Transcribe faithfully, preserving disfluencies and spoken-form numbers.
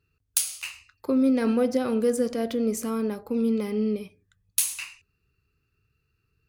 Kumi na moja ongeza tatu ni sawa na kumi na nne.